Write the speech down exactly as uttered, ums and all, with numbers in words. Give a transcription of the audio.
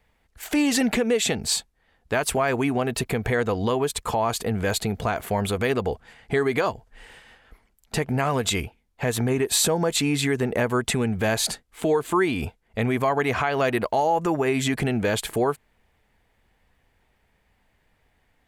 Fees and commissions. That's why we wanted to compare the lowest cost investing platforms available. Here we go. Technology has made it so much easier than ever to invest for free, and we've already highlighted all the ways you can invest for free.